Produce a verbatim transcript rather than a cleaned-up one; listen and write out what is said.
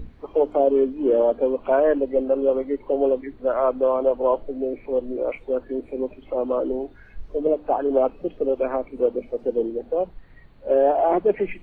خۆپارێزیە واتە وقایە لەگەڵ لەڕێگەی کۆمەڵە ئادەوانە بڕاستی نوێشوەر ئاشتیاتی سەرەت و سامان و کۆمەڵە تعلیمات تر لە داهاتی بە دەستەکە دەریێتە هەدەفێکی